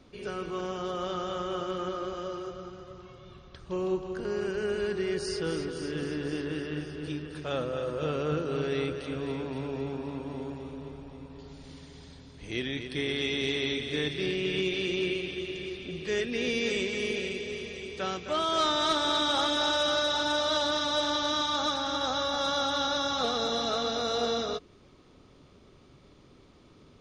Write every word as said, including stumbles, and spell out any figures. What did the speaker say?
ठोकर सब की खाए क्यों, फिर के गली गली तबाह।